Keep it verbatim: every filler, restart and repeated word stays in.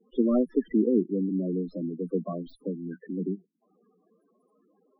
July fifty-eight, Lyndon now lives on the River Bars Coordinate Committee.